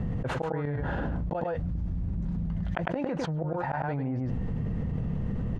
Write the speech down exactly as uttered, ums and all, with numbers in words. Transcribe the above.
for you, but I think it's worth having these